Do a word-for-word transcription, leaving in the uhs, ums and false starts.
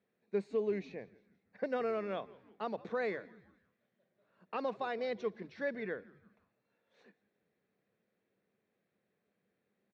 the solution. No, no, no, no, no. I'm a prayer. I'm a financial contributor.